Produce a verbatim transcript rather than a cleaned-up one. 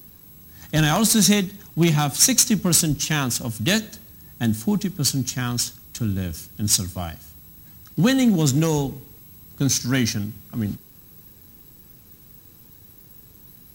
And I also said we have sixty percent chance of death and forty percent chance to live and survive. Winning was no consideration. I mean,